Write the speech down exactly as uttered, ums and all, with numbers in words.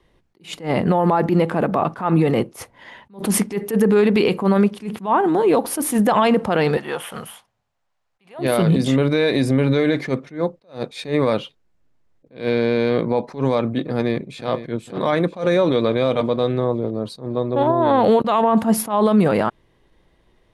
İşte normal binek araba, kamyonet. Motosiklette de böyle bir ekonomiklik var mı yoksa siz de aynı parayı mı ödüyorsunuz? Biliyor musun Ya hiç? İzmir'de İzmir'de öyle köprü yok da şey var. Ee, vapur var. Bir, hani şey yapıyorsun. Aynı parayı alıyorlar ya arabadan ne alıyorlarsa ondan da bunu Ha, alıyorlar. orada avantaj sağlamıyor yani.